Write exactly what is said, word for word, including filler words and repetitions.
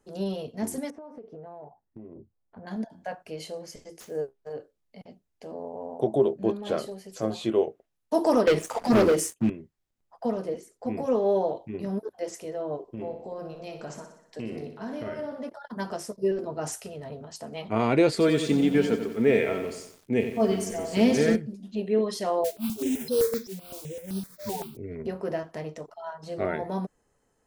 に、夏目漱石の、うん。あ何だったっけ、小説、えっと、心、坊名ち前ゃん、小説三が、四郎。心です、う心でん。す。うん。心です。うん。心をうん。読むんですけど、うん。高校にねんかさんねんのう時に、ん。あれをはい。読んでからなんかそういうのが好きになりましたね。あ、あれはそういう心理描写とかね、あの、すね、そうでありますよすよね。心ね。理描写を本当に忠実に読むとうん。欲だったりとか、自分はい。を守る